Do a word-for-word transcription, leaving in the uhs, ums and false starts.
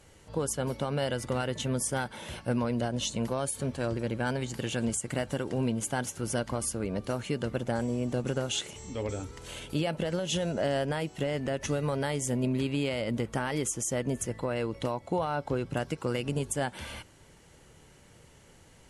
O svemu tome razgovarat ćemo sa mojim današnjim gostom, to je Oliver Ivanović, državni sekretar u Ministarstvu za Kosovo i Metohiju. Dobar dan i dobrodošli. Dobar dan. I ja predlažem najpre da čujemo najzanimljivije detalje sa sednice koja je u toku, a koju prati koleginica